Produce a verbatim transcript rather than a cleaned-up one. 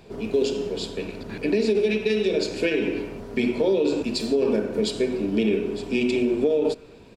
He goes to prospecting. And this is a very dangerous trade because it's more than prospecting minerals. It involves